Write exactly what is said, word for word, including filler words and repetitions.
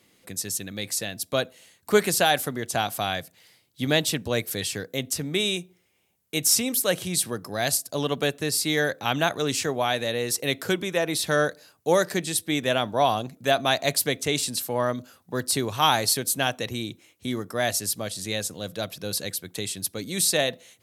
consistent. It makes sense. But quick aside from your top five, you mentioned Blake Fisher. And to me, it seems like he's regressed a little bit this year. I'm not really sure why that is. And it could be that he's hurt, or it could just be that I'm wrong, that my expectations for him were too high. So it's not that he he regressed as much as he hasn't lived up to those expectations. But you said